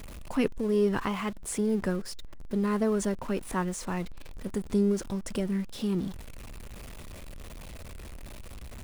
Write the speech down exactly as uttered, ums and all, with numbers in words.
quite believe I had seen a ghost, but neither was I quite satisfied that the thing was altogether canny.